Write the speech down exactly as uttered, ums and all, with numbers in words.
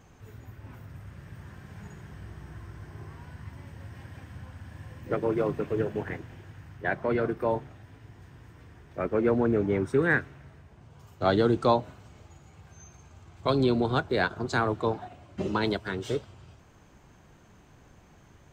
Cho cô vô, cho cô vô mua hàng. Dạ cô vô đi cô. Rồi cô vô mua nhiều nhiều xíu ha. Rồi vô đi cô. Có nhiều mua hết đi ạ, à. Không sao đâu cô. Mai nhập hàng tiếp.